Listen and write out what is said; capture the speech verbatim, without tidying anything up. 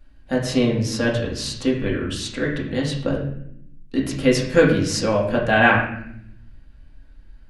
That seems such a stupid restrictiveness, but it's a case of cookies, so I'll cut that out.